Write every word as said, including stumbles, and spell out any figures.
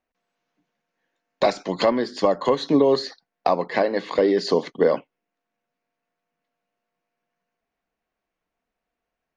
Das Programm ist zwar kostenlos, aber keine freie Software.